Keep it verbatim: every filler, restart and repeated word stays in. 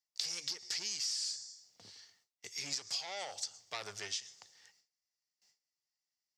can't get peace. He's appalled by the vision.